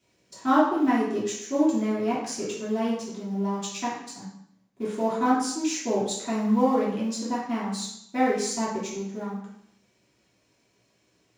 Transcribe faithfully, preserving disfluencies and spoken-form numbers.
Hardly made the extraordinary exit related in the last chapter, before Hans and Schwartz came roaring into the house, very savagely drunk.